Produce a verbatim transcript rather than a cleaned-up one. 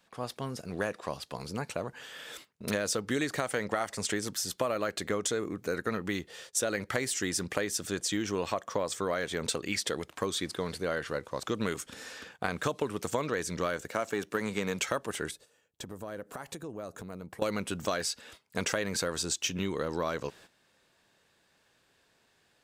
crossbuns and red crossbuns. Isn't that clever? Yeah, so Bewley's Cafe in Grafton Street is the spot I like to go to. They're going to be selling pastries in place of its usual hot cross variety until Easter, with the proceeds going to the Irish Red Cross. Good move. And coupled with the fundraising drive, the cafe is bringing in interpreters to provide a practical welcome and employment advice and training services to new arrivals.